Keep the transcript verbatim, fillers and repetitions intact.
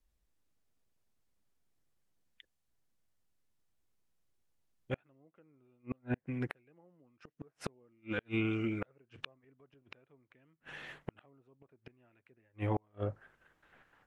احنا ممكن ن- نكلمهم ونشوف بس هو الافريج بتاعهم ايه، البادجت بتاعتهم كام، ونحاول نظبط الدنيا على كده يعني. هو